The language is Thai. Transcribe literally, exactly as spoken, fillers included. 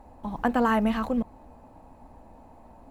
อ๋ออันตรายไหมคะคุณหมอ